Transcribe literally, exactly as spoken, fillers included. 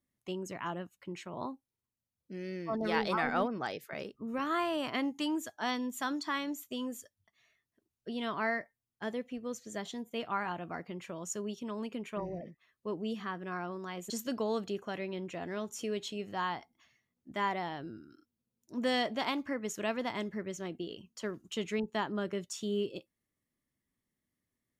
things are out of control. Mm, yeah, in our own life, right? Right. And things, and sometimes things, you know, are other people's possessions, they are out of our control. So we can only control mm. what, what we have in our own lives. Just the goal of decluttering in general to achieve that, that, um, the, the end purpose, whatever the end purpose might be, to, to drink that mug of tea